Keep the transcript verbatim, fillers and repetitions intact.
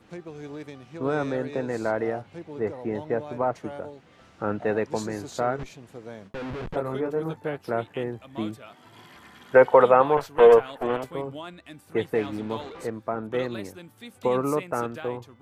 nuevamente en el área de ciencias básicas. Antes de comenzar el desarrollo de nuestra clase en sí, recordamos todos juntos que seguimos en pandemia. Por lo tanto,